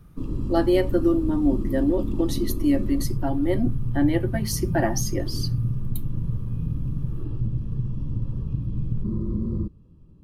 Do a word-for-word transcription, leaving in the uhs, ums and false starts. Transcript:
La dieta d'un mamut llanut consistia principalment en herba i ciperàcies.